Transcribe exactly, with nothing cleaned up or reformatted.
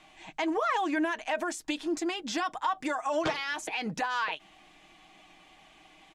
And while you're not ever speaking to me, jump up your own ass and die.